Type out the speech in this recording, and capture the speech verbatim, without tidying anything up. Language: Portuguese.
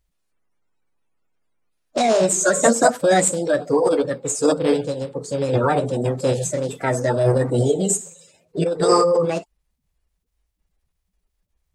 É, só se eu sou fã, assim, do ator ou da pessoa pra eu entender um pouquinho melhor, entendeu? Que é justamente o caso da Viola Davis. E o do Matt